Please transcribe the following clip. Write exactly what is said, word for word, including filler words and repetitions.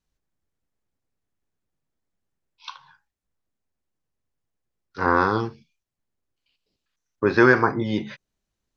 Ah, pois eu, ima- e